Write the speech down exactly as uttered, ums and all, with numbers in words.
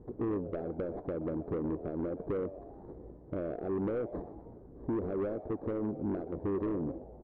برداشت کردم که می‌فرماید که الموت فی حیاتکم مغفورون،